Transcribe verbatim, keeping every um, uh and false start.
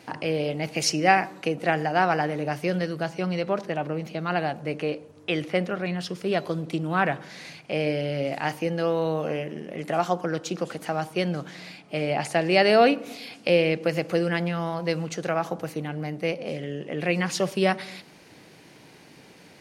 Eh, necesidad que trasladaba la Delegación de Educación y Deporte de la provincia de Málaga de que el Centro Reina Sofía continuara eh, haciendo el, el trabajo con los chicos que estaba haciendo eh, hasta el día de hoy, eh, pues después de un año de mucho trabajo, pues finalmente el, el Reina Sofía